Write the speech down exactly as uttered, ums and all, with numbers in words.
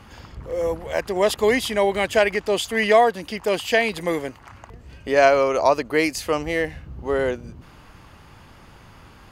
Uh, at the Wesco East, you know, we're going to try to get those three yards and keep those chains moving. Yeah, all the greats from here were